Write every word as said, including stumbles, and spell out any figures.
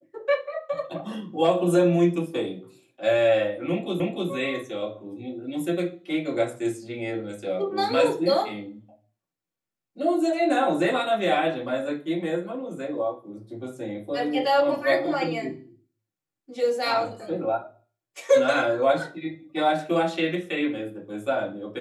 O óculos é muito feio. Eh, eu nunca nunca usei esse óculos, não não sei pra que que eu gastei esse dinheiro nesse Tu óculos, não mas usou? enfim. Não usei não, usei lá na viagem, mas aqui mesmo eu não usei o óculos, tipo assim, É foi porque estava uma com foto vergonha que de usar Ah, sei óculos. lá. Ah, eu acho que que eu acho que eu achei ele feio mesmo depois, sabe. Eu